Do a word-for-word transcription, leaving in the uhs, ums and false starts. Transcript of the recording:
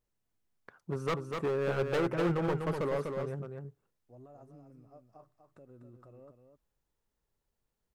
بالظبط، آه، اتضايقت قوي ان هم انفصلوا اصلا يعني. والله العظيم من أ- اكتر القرارات